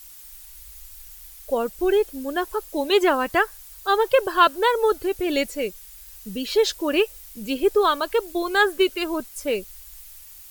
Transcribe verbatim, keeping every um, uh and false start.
Corporate মুনাফা কমে যাওয়াটা আমাকে ভাবনার মধ্যে ফেলেছে, বিশেষ করে যেহেতু আমাকে বোনাস দিতে হচ্ছে।